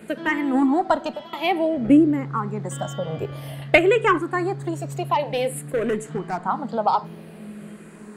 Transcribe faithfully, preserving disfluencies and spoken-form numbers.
सकता है नोन हो, पर कितना है वो भी मैं आगे डिस्कस करूंगी। पहले क्या होता था, ये तीन सौ पैंसठ डेज कॉलेज होता था, मतलब आप